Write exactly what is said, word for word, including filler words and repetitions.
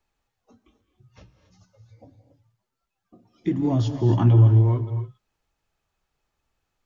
It was for underwater work.